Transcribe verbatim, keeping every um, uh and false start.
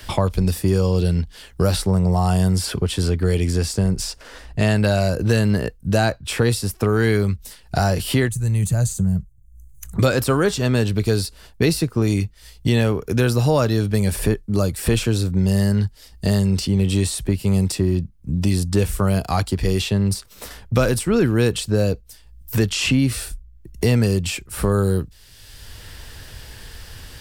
harp in the field and wrestling lions, which is a great existence. And uh, then that traces through uh, here to the New Testament. But it's a rich image because basically, you know, there's the whole idea of being a fi- like fishers of men, and, you know, just speaking into these different occupations. But it's really rich that the chief image for